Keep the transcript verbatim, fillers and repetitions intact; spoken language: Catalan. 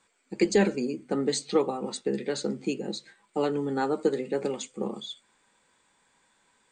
Aquest jardí també es troba a les pedreres antigues a l'anomenada pedrera de les Proes.